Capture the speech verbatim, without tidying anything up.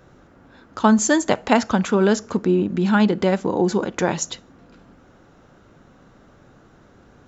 Concerns that pest controllers could be behind the deaths were also addressed